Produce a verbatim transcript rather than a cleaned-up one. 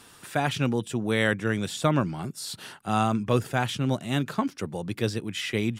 fashionable to wear during the summer months, um, both fashionable and comfortable, because it would shade